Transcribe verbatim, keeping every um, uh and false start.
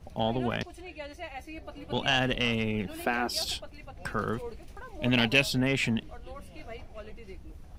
all the way. We'll add a fast curve, and then our destination